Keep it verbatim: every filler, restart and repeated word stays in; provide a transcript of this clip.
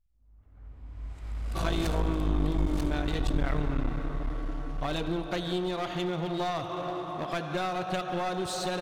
خير مما يجمعون. قال ابن القيم رحمه الله: وقد دارت أقوال السلف